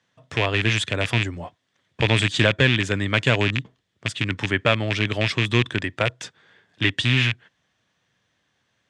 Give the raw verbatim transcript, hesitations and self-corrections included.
pour arriver jusqu'à la fin du mois. Pendant ce qu'il appelle les années macaroni, parce qu'il ne pouvait pas manger grand-chose d'autre que des pâtes, les piges